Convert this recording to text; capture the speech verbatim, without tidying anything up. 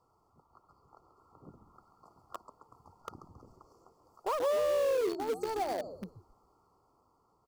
Woohoo! You guys did it!